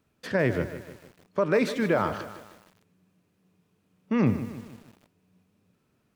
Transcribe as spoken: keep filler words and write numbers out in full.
Schrijven. Wat leest u daar? Hmm.